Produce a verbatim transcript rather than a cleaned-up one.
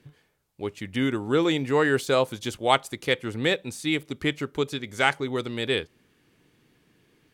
What you do to really enjoy yourself is just watch the catcher's mitt and see if the pitcher puts it exactly where the mitt is.